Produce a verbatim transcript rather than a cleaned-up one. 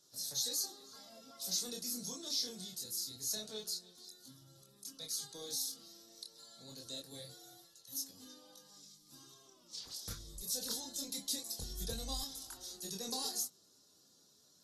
Verstehst du? Ich finde diesen wunderschönen Lied jetzt hier, gesampelt, Backstreet Boys, I Want It That Way, let's go. Jetzt seid ihr rund und gekickt, wie deine Ma, der der Ma ist